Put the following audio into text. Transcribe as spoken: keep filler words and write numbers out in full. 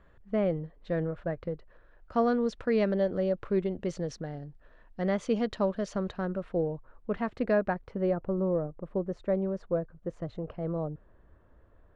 Then, Joan reflected, Colin was preeminently a prudent businessman, and as he had told her some time before, would have to go back to the Upper Leura before the strenuous work of the session came on.